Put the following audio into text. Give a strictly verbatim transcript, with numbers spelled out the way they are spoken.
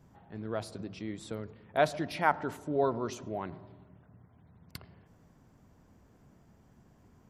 and the rest of the Jews. So Esther chapter four, verse one.